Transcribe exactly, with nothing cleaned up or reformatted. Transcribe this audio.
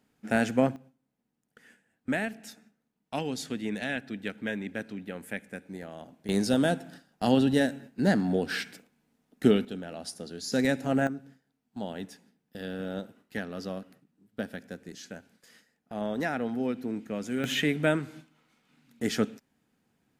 Mert ahhoz, hogy én el tudjak menni, be tudjam fektetni a pénzemet, ahhoz ugye nem most költöm el azt az összeget, hanem majd e, kell az a befektetésre. A nyáron voltunk az őrségben, és ott